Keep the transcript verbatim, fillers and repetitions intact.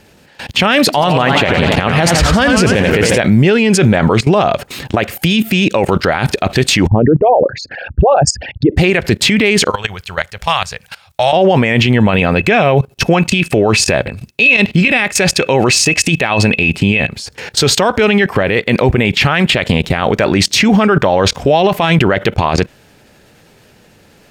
Chime's online checking account has tons of benefits that millions of members love, like fee-free overdraft up to two hundred dollars. Plus, get paid up to two days early with direct deposit, all while managing your money on the go twenty-four seven. And you get access to over sixty thousand A T Ms. So start building your credit and open a Chime checking account with at least two hundred dollars qualifying direct deposit